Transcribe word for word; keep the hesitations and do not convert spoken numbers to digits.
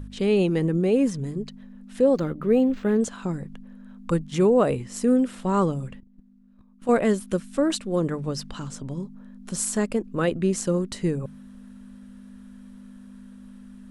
Shame and amazement filled our green friend's heart, but joy soon followed. For as the first wonder was possible, the second might be so too.